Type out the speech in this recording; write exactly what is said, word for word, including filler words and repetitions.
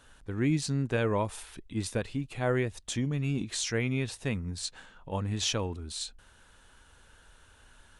The reason thereof is that he carrieth too many extraneous things on his shoulders.